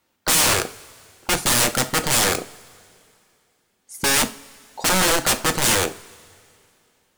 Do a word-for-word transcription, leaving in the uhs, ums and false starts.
เก้าอาศัยกับผู้เฒ่าสิบคนเมืองกับผู้เฒ่า